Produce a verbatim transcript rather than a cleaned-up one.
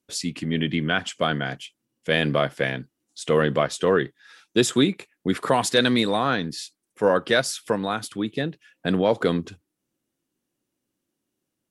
C community match by match, fan by fan, story by story. This week, we've crossed enemy lines for our guests from last weekend and welcomed